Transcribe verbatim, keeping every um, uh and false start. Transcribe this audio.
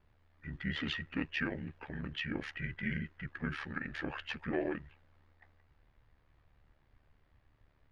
In dieser Situation kommen Sie auf die Idee, die Prüfung einfach zu klauen.